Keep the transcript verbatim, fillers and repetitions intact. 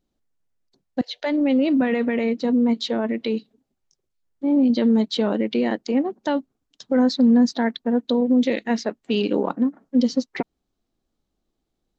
बचपन में नहीं, बड़े बड़े जब मैच्योरिटी। नहीं नहीं, जब मैच्योरिटी आती है ना तब थोड़ा सुनना स्टार्ट करा तो मुझे ऐसा फील हुआ ना, जैसे